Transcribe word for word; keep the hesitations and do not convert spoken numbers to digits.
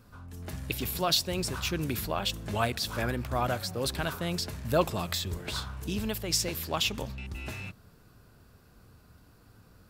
If you flush things that shouldn't be flushed, wipes, feminine products, those kind of things, they'll clog sewers, even if they say flushable.